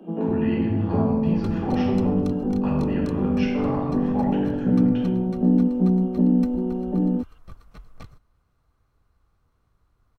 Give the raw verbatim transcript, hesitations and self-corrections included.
Kollegen haben diese Forschungen an mehreren Sprachen fortgeführt.